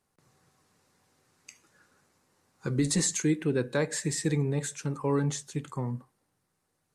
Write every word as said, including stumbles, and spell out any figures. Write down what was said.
A busy street with a taxi sitting next to an orange street cone.